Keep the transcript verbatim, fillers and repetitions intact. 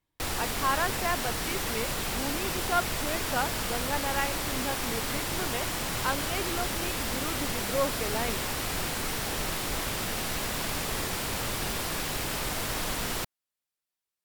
अठारह सए बत्तीस में भूमिज सब छोड़ि कऽ गंगा नारायण सिंहक नेतृत्वमे अंग्रेज लोकनिक विरुद्ध विद्रोह कयलनि।